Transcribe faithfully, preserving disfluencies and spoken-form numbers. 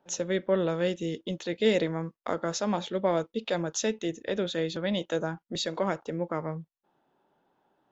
et see võib olla veidi intrigeerivam, aga samas lubavad pikemad setid eduseisu venitada, mis on kohati mugavam.